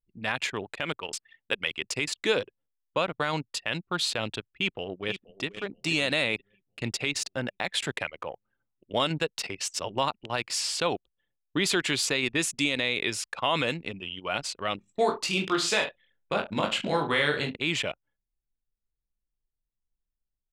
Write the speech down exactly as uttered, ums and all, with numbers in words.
natural chemicals that make it taste good, but around ten percent of people with different D N A can taste an extra chemical, one that tastes a lot like soap. Researchers say this D N A is common in the U S, around fourteen percent, but much more rare in Asia.